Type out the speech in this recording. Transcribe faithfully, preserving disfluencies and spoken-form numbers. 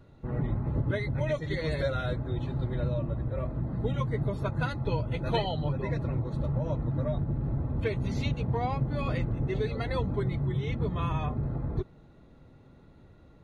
Perché quello che costerà duecentomila dollari, però quello che costa tanto è la comodo. La Decathlon non costa poco, però cioè ti siedi proprio e deve rimanere un po' in equilibrio, ma